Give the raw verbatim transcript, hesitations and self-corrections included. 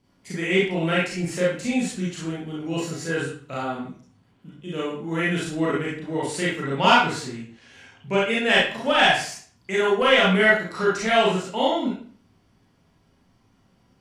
to the April nineteen seventeen speech when, when Wilson says, um, you know, we're in this war to make the world safe for democracy. But in that quest, in a way, America curtails its own